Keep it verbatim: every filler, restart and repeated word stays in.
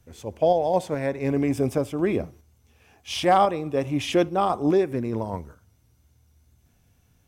So Paul also had enemies in Caesarea, shouting that he should not live any longer.